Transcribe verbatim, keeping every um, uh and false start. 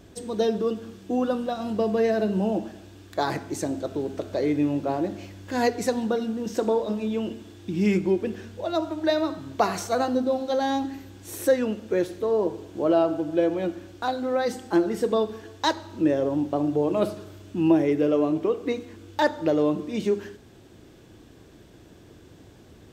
mo dahil doon, ulam lang ang babayaran mo. Kahit isang katutak kainin mong kanin, kahit isang balding sabaw ang iyong higupin, walang problema. Basta nandoon ka lang sa iyong pwesto. Walang problema yun. Only rice, only sabaw, at meron pang bonus. May dalawang toothpick at dalawang tissue